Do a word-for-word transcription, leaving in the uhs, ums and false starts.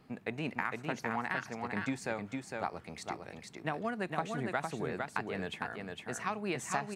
Indeed, after they want to ask, they can do so without looking stupid. Now, one of the questions we wrestle with at the end of the term is how do we assess